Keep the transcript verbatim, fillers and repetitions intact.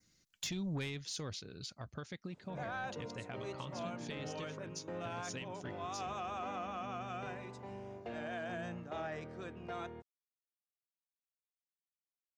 Two wave sources are perfectly coherent if they have a constant phase difference at the same frequency. And I could not